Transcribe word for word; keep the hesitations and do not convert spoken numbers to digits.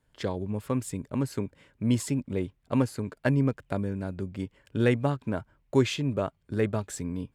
ꯆꯥꯎꯕ ꯃꯐꯝꯁꯤꯡ ꯑꯃꯁꯨꯡ ꯃꯤꯁꯤꯡ ꯂꯩ ꯑꯃꯁꯨꯡ ꯑꯅꯤꯃꯛ ꯇꯥꯃꯤꯜ ꯅꯥꯗꯨꯒꯤ ꯂꯩꯕꯥꯛꯅ ꯀꯣꯏꯁꯤꯟꯕ ꯂꯩꯕꯥꯛꯁꯤꯡꯅꯤ꯫